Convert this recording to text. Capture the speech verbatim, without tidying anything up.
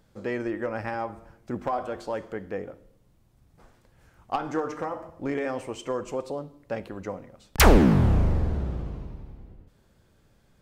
data that you're going to have through projects like big data. I'm George Crump, lead analyst with Storage Switzerland. Thank you for joining us.